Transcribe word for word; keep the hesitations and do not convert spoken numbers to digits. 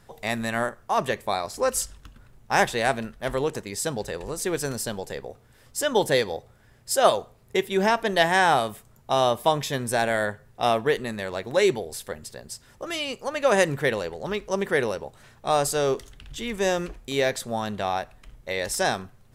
and then our object file. So let's, I actually haven't ever looked at these symbol tables. Let's see what's in the symbol table. Symbol table. So if you happen to have uh, functions that are uh, written in there, like labels, for instance, let me let me go ahead and create a label. Let me let me create a label. Uh, so G Vim E X one dot A S M.